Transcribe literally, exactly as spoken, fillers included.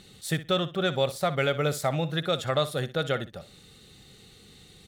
ଶୀତ ଋତୁରେ ବର୍ଷା ବେଳେବେଳେ ସାମୁଦ୍ରିକ ଝଡ଼ ସହିତ ଜଡ଼ିତ ।